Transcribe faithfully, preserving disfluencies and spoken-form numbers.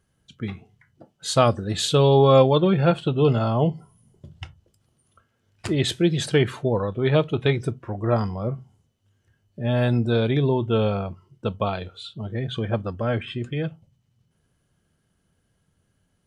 Let's be sadly. So uh, what we have to do now is pretty straightforward. We have to take the programmer and uh, reload the, the BIOS. Okay, so we have the BIOS chip here.